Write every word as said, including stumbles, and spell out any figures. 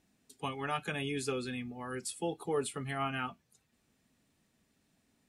point, we're not going to use those anymore. It's full chords from here on out.